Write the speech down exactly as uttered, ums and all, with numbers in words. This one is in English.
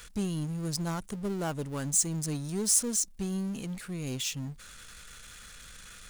being who is not the beloved one seems a useless being in creation.